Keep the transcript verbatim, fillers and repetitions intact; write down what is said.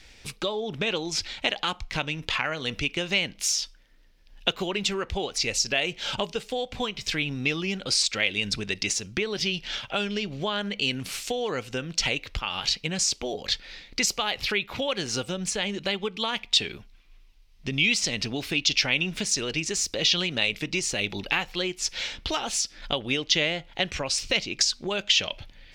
gold medals at upcoming Paralympic events. According to reports yesterday, of the four point three million Australians with a disability, only one in four of them take part in a sport, despite three quarters of them saying that they would like to. The new centre will feature training facilities especially made for disabled athletes, plus a wheelchair and prosthetics workshop.